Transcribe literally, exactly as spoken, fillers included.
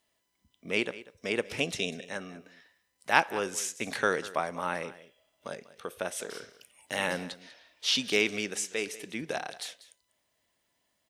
made a made a painting, and that was encouraged by my like professor, and she gave me the space to do that.